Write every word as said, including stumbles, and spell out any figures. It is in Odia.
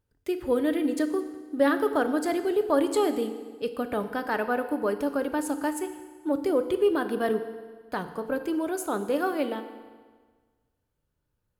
ती ଫୋନରେ ନିଜକୁ ବ୍ୟାଙ୍କ କର୍ମଚାରୀ ବୋଲି ପରିଚୟ ଦେଇ ଏକ ଟଙ୍କା କାରବାରକୁ ବୈଧ କରିବା ସକାଶେ ମୋତେ ଓଟିପି ମାଗିବାରୁ ତାଙ୍କ ପ୍ରତି ମୋର ସନ୍ଦେହ ହେଲା।